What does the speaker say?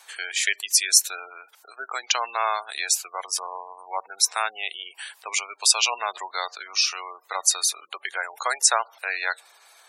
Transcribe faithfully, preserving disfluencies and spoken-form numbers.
Świetlic jest wykończona, jest w bardzo ładnym stanie i dobrze wyposażona. Druga już prace dobiegają końca. Jak